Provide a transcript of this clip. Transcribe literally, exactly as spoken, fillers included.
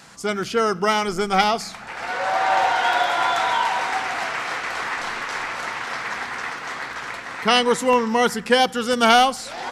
Senator Sherrod Brown is in the House. Congresswoman Marcy Kaptur is in the House.